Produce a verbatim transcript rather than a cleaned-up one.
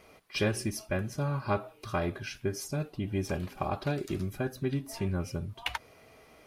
Jesse Spencer hat drei Geschwister, die wie sein Vater ebenfalls Mediziner sind.